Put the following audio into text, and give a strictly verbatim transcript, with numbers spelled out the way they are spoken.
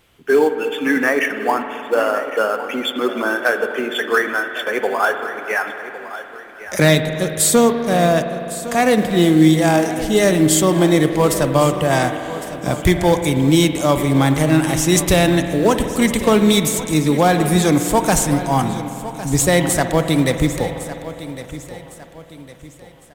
build this new nation once the, the peace movement, uh, the peace agreement stabilizes again. Right. So uh, currently we are hearing so many reports about uh, uh, people in need of humanitarian assistance. What critical needs is the World Vision focusing on besides supporting the people?